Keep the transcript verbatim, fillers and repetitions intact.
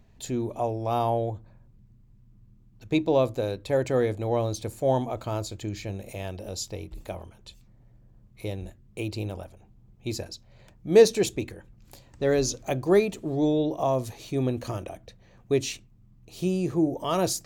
to allow the people of the territory of New Orleans to form a constitution and a state government in eighteen eleven. He says, Mister Speaker, there is a great rule of human conduct, which he who honest,